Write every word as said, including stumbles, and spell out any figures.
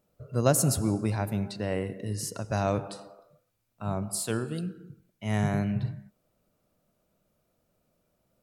The lessons we will be having today is about um, serving and